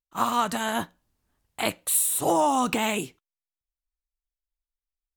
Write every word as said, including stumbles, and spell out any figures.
Ad exorge.